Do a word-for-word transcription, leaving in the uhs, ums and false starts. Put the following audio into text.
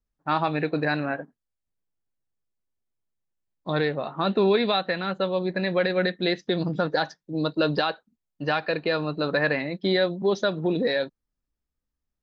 हाँ हाँ, मेरे को ध्यान में आ रहा है। अरे वाह, हाँ तो वही बात है ना, सब अब इतने बड़े बड़े प्लेस पे मतलब जा मतलब जा जा करके अब मतलब रह रहे हैं कि अब वो सब भूल गए अब।